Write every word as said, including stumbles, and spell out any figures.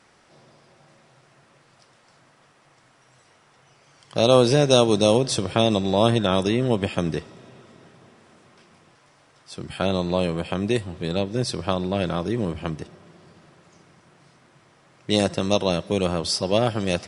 قال وزاد أبو داود سبحان الله العظيم وبحمده، سبحان الله وبحمده، وفي لفظ سبحان الله العظيم وبحمده مئة مرة يقولها في الصباح ومئة